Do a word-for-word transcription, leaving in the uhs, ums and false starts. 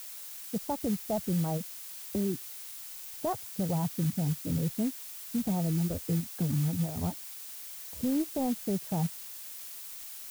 The second step in my eight steps to lasting transformation, I think I have a number eight going on here a lot. Please transfer trust